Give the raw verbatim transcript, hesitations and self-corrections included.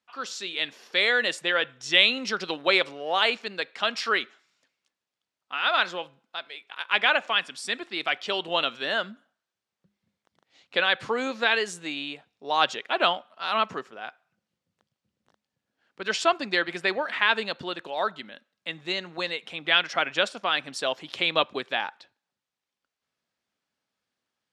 democracy and fairness. They're a danger to the way of life in the country. I might as well, I mean, I got to find some sympathy if I killed one of them. Can I prove that is the logic? I don't. I don't have proof for that. But there's something there because they weren't having a political argument. And then when it came down to try to justifying himself, he came up with that.